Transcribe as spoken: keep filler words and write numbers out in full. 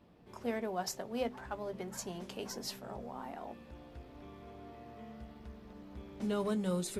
Clear to us that we had probably been seeing cases for a while. No one knows for